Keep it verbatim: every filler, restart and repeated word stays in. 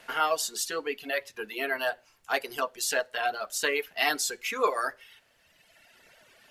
house and still be connected to the internet, I can help you set that up safe and secure.